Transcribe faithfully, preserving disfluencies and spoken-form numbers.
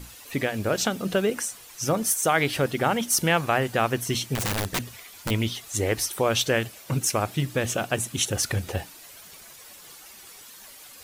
Figur in Deutschland unterwegs. Sonst sage ich heute gar nichts mehr, weil David sich in seinem Bild nämlich selbst vorstellt und zwar viel besser, als ich das könnte.